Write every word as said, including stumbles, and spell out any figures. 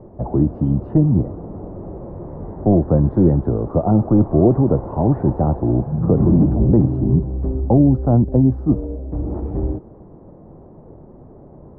回几千年。部分志愿者和安徽亳州的曹氏家族测出了一种类型 O 三 A 四。